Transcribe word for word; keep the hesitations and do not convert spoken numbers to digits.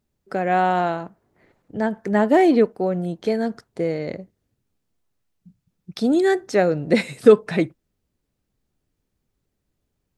から、なんか長い旅行に行けなくて、気になっちゃうんで、どっか行って。